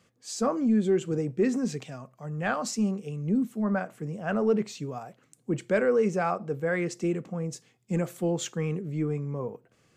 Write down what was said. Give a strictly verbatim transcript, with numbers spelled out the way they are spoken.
Some users with a business account are now seeing a new format for the Analytics U I, which better lays out the various data points in a full screen viewing mode.